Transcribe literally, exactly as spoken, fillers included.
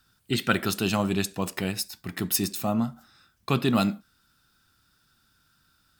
E espero que eles estejam a ouvir este podcast, porque eu preciso de fama. Continuando.